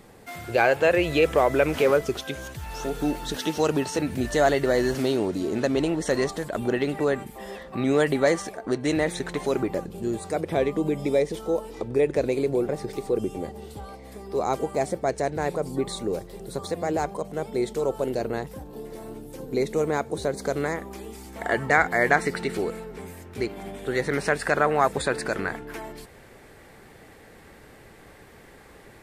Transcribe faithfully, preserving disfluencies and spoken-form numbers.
ज़्यादातर ये प्रॉब्लम केवल सिक्सटी फोर बिट से नीचे वाले डिवाइसेस में ही हो रही है। In the meaning we suggested upgrading to A newer device with in eight sixty four bitter. जो इसका भी थर्टी टू बिट डिवाइस को अपग्रेड करने के लिए बोल रहा है सिक्सटी फोर बिट में। तो आपको कैसे पहचानना है आपका बिट स्लो है? तो सबसे पहले आपको अपना प्ले स्टोर ओपन करना है। प्ले स्टोर में आपको सर्च करना है एडा एडा सिक्सटी फोर। देख, तो जैसे मैं सर्च कर रहा हूँ आपको सर्च करना है।